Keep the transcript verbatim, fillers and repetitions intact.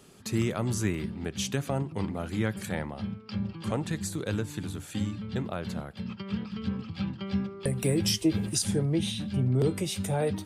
Tee am See mit Stefan und Maria Krämer. Kontextuelle Philosophie im Alltag. Geld steht, ist für mich die Möglichkeit,